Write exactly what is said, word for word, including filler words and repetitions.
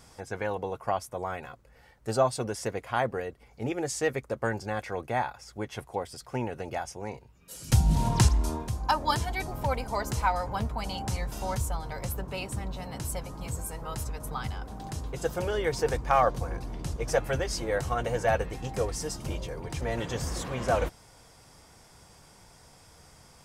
It's available across the lineup. There's also the Civic Hybrid, and even a Civic that burns natural gas, which of course is cleaner than gasoline. A one hundred forty horsepower, one point eight liter four-cylinder is the base engine that Civic uses in most of its lineup. It's a familiar Civic power plant, except for this year, Honda has added the Eco Assist feature, which manages to squeeze out a